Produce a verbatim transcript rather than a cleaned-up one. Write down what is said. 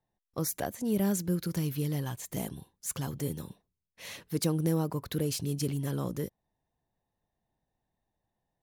Ostatni raz był tutaj wiele lat temu, z Klaudyną. Wyciągnęła go którejś niedzieli na lody,